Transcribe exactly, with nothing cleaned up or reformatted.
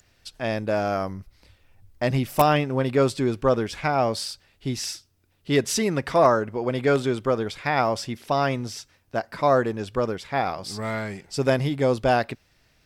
and um, and he find when he goes to his brother's house, he's he had seen the card, but when he goes to his brother's house, he finds that card in his brother's house. Right. So then he goes back